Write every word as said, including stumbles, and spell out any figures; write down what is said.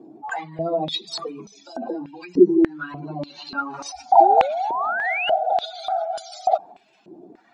I know I should sleep, but the voices in my head don't.